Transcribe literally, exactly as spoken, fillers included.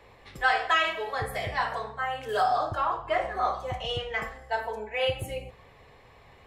Rồi tay của mình sẽ là phần tay lỡ có kết hợp cho em nè, là phần ren xuyên